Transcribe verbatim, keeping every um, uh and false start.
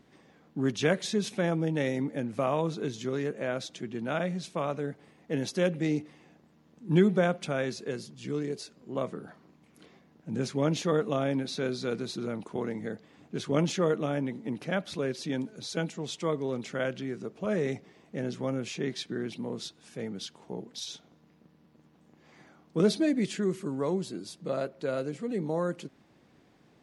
rejects his family name and vows, as Juliet asked, to deny his father and instead be new baptized as Juliet's lover. And this one short line, it says, uh, this is I'm quoting here, this one short line encapsulates the central struggle and tragedy of the play and is one of Shakespeare's most famous quotes. Well, this may be true for roses, but uh, there's really more to